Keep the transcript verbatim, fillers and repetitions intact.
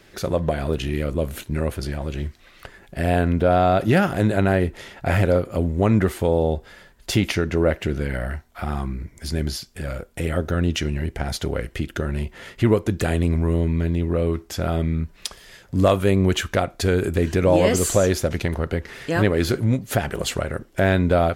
because I love biology. I love neurophysiology. And uh, yeah, and, and I, I had a, a wonderful teacher, director there. Um, his name is uh, A R Gurney Junior He passed away, Pete Gurney. He wrote The Dining Room, and he wrote um, Loving, which got to, they did all yes. over the place. That became quite big. Yep. Anyway, he's a fabulous writer. And uh,